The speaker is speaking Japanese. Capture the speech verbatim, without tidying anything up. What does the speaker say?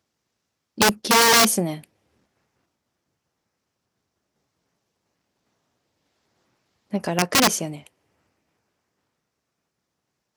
いや、嫌いですね。なんか楽ですよね。